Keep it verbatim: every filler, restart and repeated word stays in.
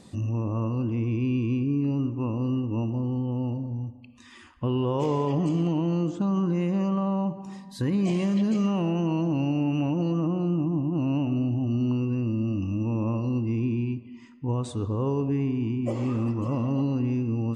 عليه الظلم اللهم صل على سيدنا مولانا محمد وآله وصحبه وبارك